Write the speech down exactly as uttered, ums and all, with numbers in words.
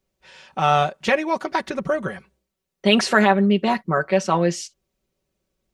Uh, Jenny, welcome back to the program. Thanks for having me back, Marcus. Always